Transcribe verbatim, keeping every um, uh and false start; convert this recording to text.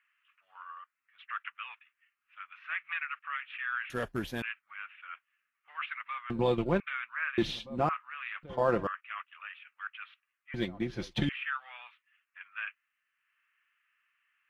for uh, constructability. So the segmented approach here is represented with a portion above and below the window in red is not really a part of our calculation. We're just using these as two shear walls, and that